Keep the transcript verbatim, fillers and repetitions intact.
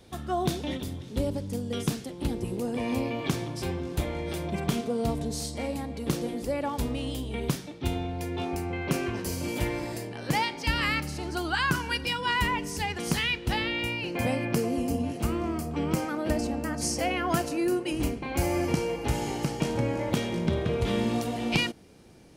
Go, never to listen to empty words. These people often say and do things they don't mean. Let your actions along with your words say the same thing, baby. Mm-mm, unless you're not saying what you mean.